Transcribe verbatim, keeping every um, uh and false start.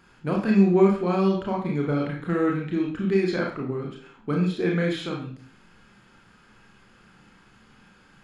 Nothing worthwhile talking about occurred until two days afterwards, Wednesday, May seventh.